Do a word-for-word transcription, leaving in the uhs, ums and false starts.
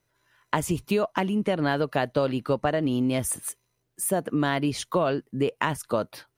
Asistió al internado católico para niñas Saint Mary's School de Ascot.